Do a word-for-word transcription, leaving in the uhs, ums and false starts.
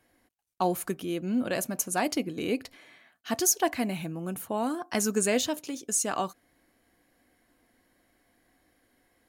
aufgegeben oder erstmal zur Seite gelegt. Hattest du da keine Hemmungen vor? Also gesellschaftlich ist ja auch